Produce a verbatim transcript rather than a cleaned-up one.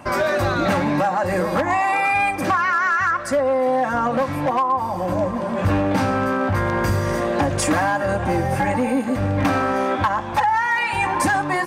Nobody rings my telephone. I try to be pretty, I aim to be